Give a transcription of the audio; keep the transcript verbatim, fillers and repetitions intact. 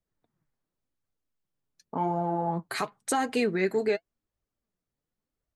어, 갑자기 외국에